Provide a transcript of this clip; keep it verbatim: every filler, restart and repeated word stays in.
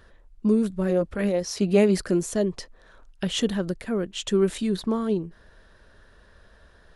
Moved by your prayers, he gave his consent. I should have the courage to refuse mine.